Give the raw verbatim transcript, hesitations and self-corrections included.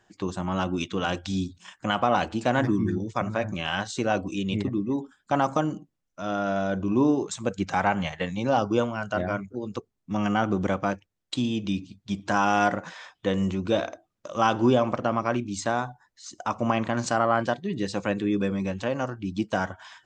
itu sama lagu itu lagi. Kenapa lagi? Karena dulu fun fact-nya si lagu ini yeah. tuh dulu kan aku kan uh, dulu sempat gitaran ya, dan ini lagu yang mengantarkanku yeah. untuk mengenal beberapa key di gitar, dan juga lagu yang pertama kali bisa aku mainkan secara lancar tuh Just a Friend to You by Meghan Trainor di gitar.